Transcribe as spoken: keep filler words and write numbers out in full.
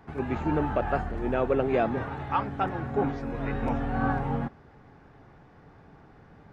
Probisyon ng batas na winawalang yamo. Ang tanong ko, sagutin mo.